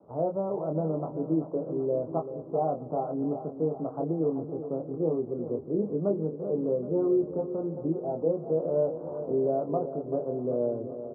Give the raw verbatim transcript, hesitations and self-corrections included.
هذا وأمام محدودية سقف الشعاب بتاع المستشفيات المحلية والمستشفى الجهوي بالقصرين. المجلس الجهوي اتصل بإعداد مركز